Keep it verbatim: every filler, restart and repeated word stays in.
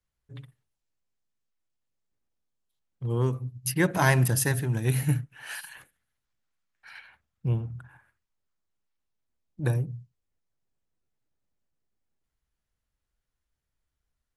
Ừ, khiếp ai mà chả xem phim đấy. Ừ, đấy.